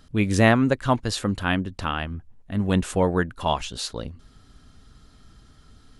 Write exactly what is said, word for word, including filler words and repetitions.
We examined the compass from time to time and went forward cautiously.